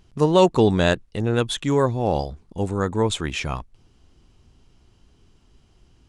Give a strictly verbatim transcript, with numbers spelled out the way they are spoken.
The local met in an obscure hall over a grocery shop.